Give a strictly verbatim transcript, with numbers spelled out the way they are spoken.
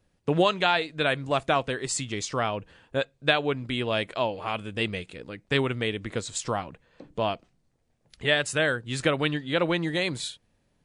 The one guy that I left out there is C J Stroud. That that wouldn't be like, oh, how did they make it? Like they would have made it because of Stroud. But yeah, it's there. You just gotta win your you gotta win your games.